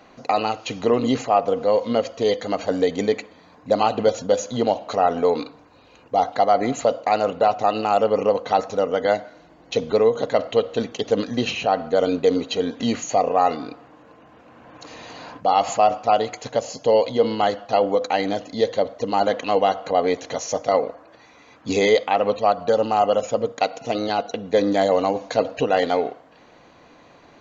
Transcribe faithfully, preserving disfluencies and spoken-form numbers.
አና ችግሩን ይፋ አድርገው መፍትሄ ከመፈለግ ይልቅ ለማድበስበስ ይሞክራሉ በአካባቢው ፈጣን እርዳታና ርብርብ ካልተደረገ ችግሩ ከከብቶች እልቂትም ሊሻገር እንደሚችል ይፈራል በአፋር ታሪክ ተከስቶ የማይታወቅ አይነት የከብት ማለቅ ነው በአካባቢው ተከሰተው ይሄ አርብቶ አደር ማህበረሰብ ቀጥተኛ ጥገኛ የሆነው ከብቱ ላይ ነው